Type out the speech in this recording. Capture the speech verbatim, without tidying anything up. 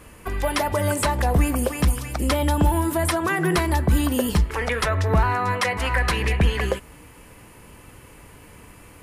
Ponda bolenza kawili ndeno mumve so mwandu nena pili undiva kuwawa ngatika pili pili